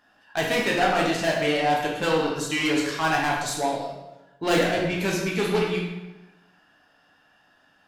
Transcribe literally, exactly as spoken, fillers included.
I think that that might just have to be have to pill that the studios kind of have to swallow. Like, yeah. because because what you